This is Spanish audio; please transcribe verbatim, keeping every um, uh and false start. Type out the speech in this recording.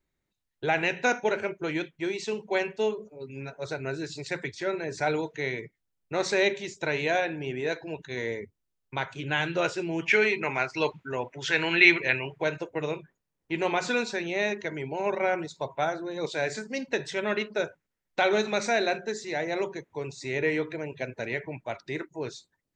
La neta, por ejemplo, yo, yo hice un cuento, no- o sea, no es de ciencia ficción, es algo que, no sé, X traía en mi vida como que maquinando hace mucho y nomás lo, lo puse en un libro, en un cuento, perdón, y nomás se lo enseñé que a mi morra, a mis papás, güey, o sea, esa es mi intención ahorita. Tal vez más adelante, si hay algo que considere yo que me encantaría compartir, pues